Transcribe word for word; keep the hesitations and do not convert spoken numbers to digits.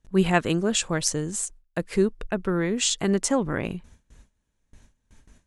We have English horses, a coupe, a barouche, and a tilbury.